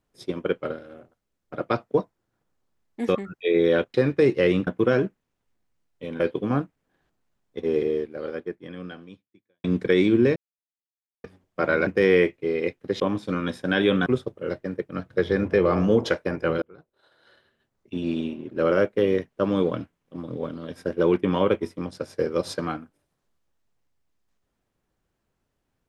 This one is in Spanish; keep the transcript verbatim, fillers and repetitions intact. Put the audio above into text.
siempre para, para Pascua, uh-huh. donde Argente e Natural, en la de Tucumán, eh, la verdad que tiene una mística increíble. Para la gente que es creyente, vamos en un escenario, incluso para la gente que no es creyente, va mucha gente a verla. Y la verdad que está muy bueno, está muy bueno. Esa es la última obra que hicimos hace dos semanas.